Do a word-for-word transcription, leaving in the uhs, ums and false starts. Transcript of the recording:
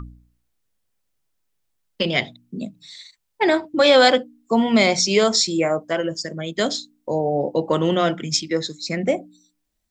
Genial, genial. Bueno, voy a ver cómo me decido si adoptar a los hermanitos o, o con uno al principio es suficiente.